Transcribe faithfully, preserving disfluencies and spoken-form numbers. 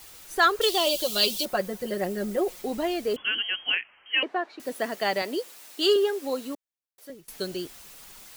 సాంప్రదాయక వైద్య పద్ధతుల రంగంలో ఉభయ దేశాల ద్వైపాక్షిక సహకారాన్ని ఈ ఎం ఓ యు ప్రోత్సహిస్తుంది.